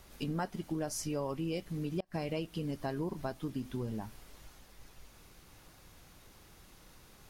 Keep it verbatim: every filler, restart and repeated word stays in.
immatrikulazio horiek milaka eraikin eta lur batu dituela.